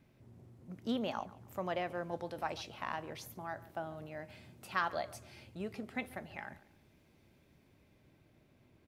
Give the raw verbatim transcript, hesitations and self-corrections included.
email from whatever mobile device you have, your smartphone, your tablet. You can print from here.